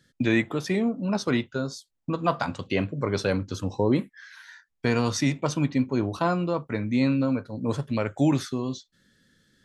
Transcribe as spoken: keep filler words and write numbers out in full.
Dedico así unas horitas, no, no tanto tiempo, porque eso obviamente es un hobby, pero sí paso mi tiempo dibujando, aprendiendo, me, to- me gusta tomar cursos.